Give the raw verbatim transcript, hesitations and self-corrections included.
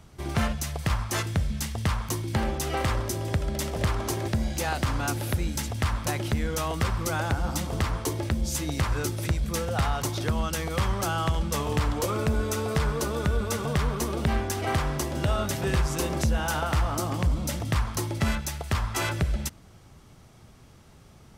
Got my feet back here on the ground. See the people are joining around the world. Love is in town.